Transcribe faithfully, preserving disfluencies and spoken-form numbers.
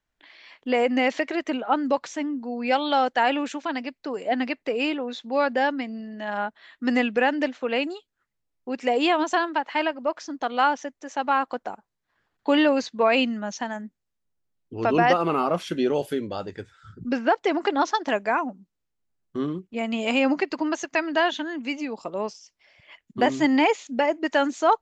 لان فكرة الانبوكسنج ويلا تعالوا شوف انا جبته انا جبت ايه الاسبوع ده من من البراند الفلاني، وتلاقيها مثلا فاتحه لك بوكس مطلعه ست سبع قطع كل اسبوعين مثلا. ودول فبقت بقى ما نعرفش بيروحوا فين بعد كده. بالظبط، هي ممكن اصلا ترجعهم. مم. يعني هي ممكن تكون بس بتعمل ده عشان الفيديو وخلاص. بس مم. الناس بقت بتنساق